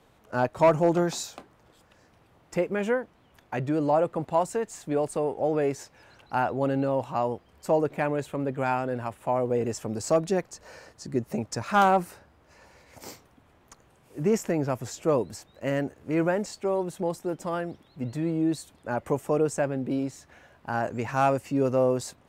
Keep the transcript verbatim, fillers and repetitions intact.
uh, card holders, tape measure. I do a lot of composites. We also always uh, want to know how tall the camera is from the ground and how far away it is from the subject. It's a good thing to have. These things are for strobes, and we rent strobes most of the time. We do use uh, Profoto seven B's. Uh, we have a few of those.